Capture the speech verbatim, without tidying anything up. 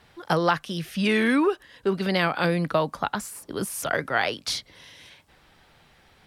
a lucky few. We were given our own gold class. It was so great.